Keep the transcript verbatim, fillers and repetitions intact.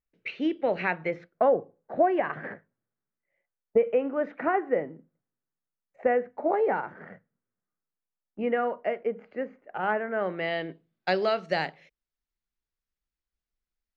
people have this, oh, koyach. The English cousin says koyach. You know, it's just, I don't know, man. I love that.